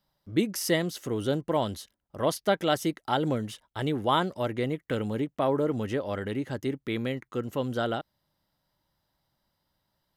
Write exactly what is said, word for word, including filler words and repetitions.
Big Sam's frozen prawns, रोस्ता classic almonds आनी one organic turmeric powder म्हजे ऑर्डरी खातीर पेमेंट कन्फर्म जाला ?